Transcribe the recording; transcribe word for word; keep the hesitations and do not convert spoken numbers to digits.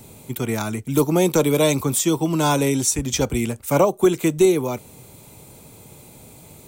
Il documento arriverà in Consiglio Comunale il sedici aprile. Farò quel che devo.